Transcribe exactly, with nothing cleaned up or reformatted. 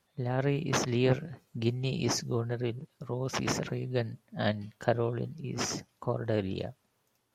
Larry is Lear, Ginny is Goneril, Rose is Regan, and Caroline is Cordelia.